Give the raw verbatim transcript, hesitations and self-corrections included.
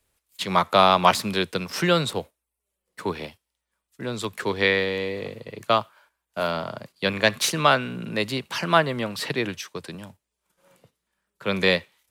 지금 아까 말씀드렸던 훈련소 교회, 훈련소 교회가 어, 연간 칠만 내지 팔만여 명 세례를 주거든요. 그런데